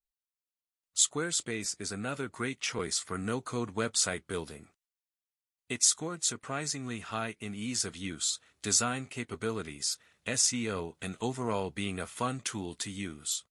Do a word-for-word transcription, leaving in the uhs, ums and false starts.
Squarespace is another great choice for no-code website building. It scored surprisingly high in ease of use, design capabilities, S E O, and overall being a fun tool to use.